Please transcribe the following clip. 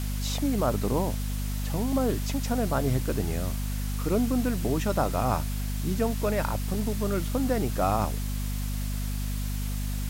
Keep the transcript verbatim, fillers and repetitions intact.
침이 마르도록 정말 칭찬을 많이 했거든요. 그런 분들 모셔다가 이 정권의 아픈 부분을 손대니까